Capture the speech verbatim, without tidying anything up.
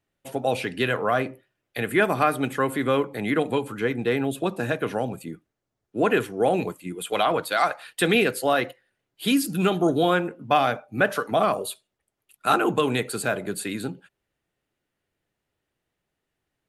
football should get it right. And if you have a Heisman Trophy vote and you don't vote for Jayden Daniels, what the heck is wrong with you? What is wrong with you is what I would say. I, to me, it's like he's the number one by metric miles. I know Bo Nix has had a good season.